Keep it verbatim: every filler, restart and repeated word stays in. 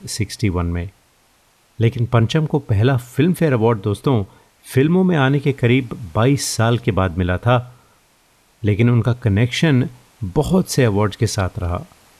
Sixty one میں. لیکن پنچم کو پہلا فلم فیئر ایوارڈ دوستوں فلموں میں آنے کے قریب بائیس سال کے بعد ملا تھا، لیکن ان کا کنیکشن بہت سے ایوارڈز کے ساتھ رہا.